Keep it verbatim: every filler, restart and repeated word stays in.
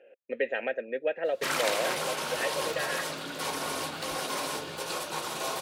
มันเป็นสามัญสำนึกว่าถ้าเราเป็นหมอเราทำร้ายเขาไม่ได้